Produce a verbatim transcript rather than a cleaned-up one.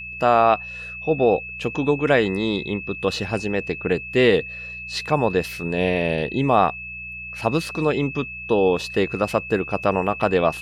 たほぼ直後ぐらいにインプットし始めてくれて、しかもですね、今、サブスクのインプットをしてくださってる方の中では